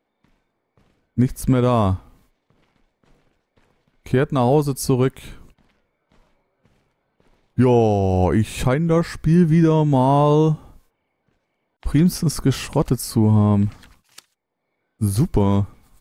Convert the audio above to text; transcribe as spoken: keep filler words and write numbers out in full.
Nichts mehr da. Kehrt nach Hause zurück. Ja, ich scheine das Spiel wieder mal primstens geschrottet zu haben. Super.